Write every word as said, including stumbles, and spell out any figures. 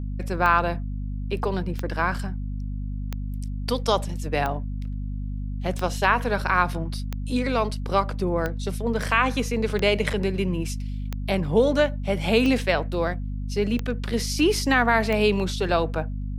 te waden. Ik kon het niet verdragen. Totdat het wel. Het was zaterdagavond. Ierland brak door. Ze vonden gaatjes in de verdedigende linies en holden het hele veld door. Ze liepen precies naar waar ze heen moesten lopen.